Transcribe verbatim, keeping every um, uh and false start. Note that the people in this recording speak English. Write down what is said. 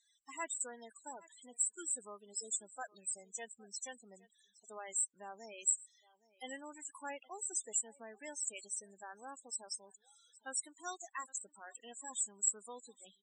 I had to join their club, an exclusive organization of butlers and gentlemen's gentlemen, otherwise valets, and in order to quiet all suspicion of my real status in the Van Raffles household, I was compelled to act the part in a fashion which revolted me.